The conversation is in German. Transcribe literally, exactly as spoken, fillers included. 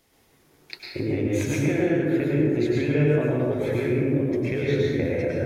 In den Zirkeln finden sich Bilder von Propheten und Kirchenvätern.